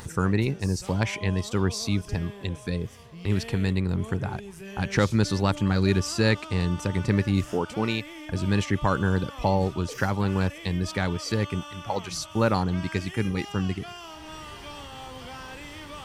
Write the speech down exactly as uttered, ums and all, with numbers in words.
infirmity in his flesh, and they still received him in faith. And he was commending them for that. Uh, Trophimus was left in Miletus sick in Second Timothy four twenty as a ministry partner that Paul was traveling with, and this guy was sick, and, and Paul just split on him because he couldn't wait for him to get